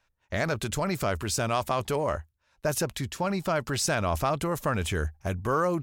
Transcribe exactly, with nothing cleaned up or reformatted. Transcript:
And up to twenty-five percent off outdoor. That's up to twenty-five percent off outdoor furniture at burrow